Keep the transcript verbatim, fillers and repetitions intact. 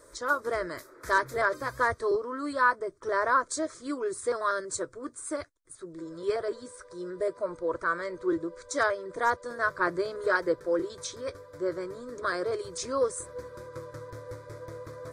cea vreme, tatăl atacatorului a declarat că fiul său a început să sublinierei schimbe comportamentul după ce a intrat în Academia de Poliție, devenind mai religios.